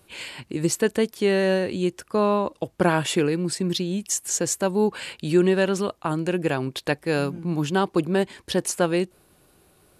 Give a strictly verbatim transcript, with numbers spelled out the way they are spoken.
Vy jste teď, Jitko, oprášili, musím říct, sestavu Universal Underground, tak hmm. možná pojďme představit